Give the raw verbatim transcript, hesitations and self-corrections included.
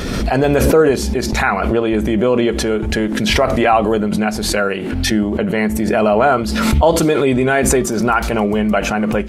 And then the third is, is talent, really is the ability of to, to construct the algorithms necessary to advance these L L Ms. Ultimately, the United States is not going to win by trying to play